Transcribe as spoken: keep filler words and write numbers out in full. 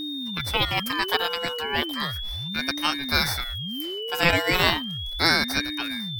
I try not to look at anything directly in the conversation, because I don't read it.